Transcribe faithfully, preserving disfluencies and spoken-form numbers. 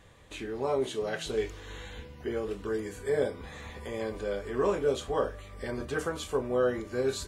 to your lungs, you'll actually be able to breathe in. And uh, it really does work. And the difference from wearing this